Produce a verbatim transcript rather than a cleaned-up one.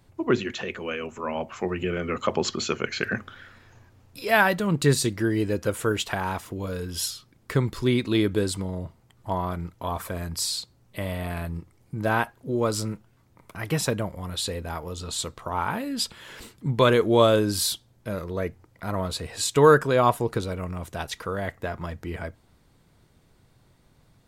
What was your takeaway overall before we get into a couple specifics here? Yeah, I don't disagree that the first half was completely abysmal on offense, and that wasn't, I guess I don't want to say that was a surprise, but it was uh, like, I don't want to say historically awful because I don't know if that's correct. That might be hype.